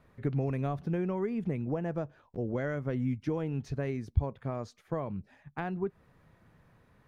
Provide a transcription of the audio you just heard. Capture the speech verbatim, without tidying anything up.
Good morning, afternoon, or evening, whenever or wherever you join today's podcast from. And with